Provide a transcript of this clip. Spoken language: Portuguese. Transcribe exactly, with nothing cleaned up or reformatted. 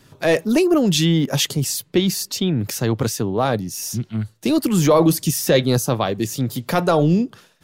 É, lembram de, acho que é Space Team, que saiu pra celulares? Uh-uh. Tem outros jogos que seguem essa vibe, assim, que cada um